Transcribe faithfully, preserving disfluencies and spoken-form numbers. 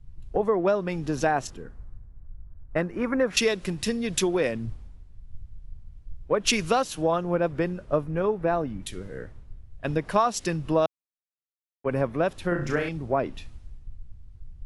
overwhelming disaster. And even if she had continued to win, what she thus won would have been of no value to her, and the cost in blood would have left her drained white.